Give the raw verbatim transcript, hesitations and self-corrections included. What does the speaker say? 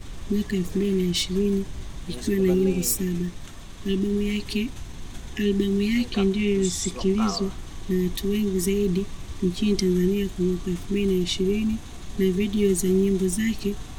mwaka elfu mbili na ishirini ikiwa na nyimbo saba. Albamu yake albamu yake ndiyo ilisikilizwa na watu wengi zaidi nchini Tanzania kwa mwaka elfu mbili na ishirini, na video za nyimbo zake